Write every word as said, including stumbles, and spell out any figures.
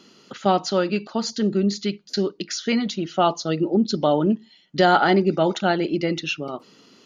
Fahrzeuge kostengünstig zu Xfinity-Fahrzeugen umzubauen, da einige Bauteile identisch waren.